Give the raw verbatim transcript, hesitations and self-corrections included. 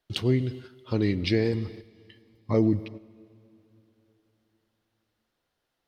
between honey and jam, I would